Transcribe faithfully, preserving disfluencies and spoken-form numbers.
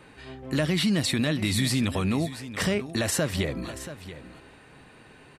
La Régie nationale des usines Renault crée la SAVIEM.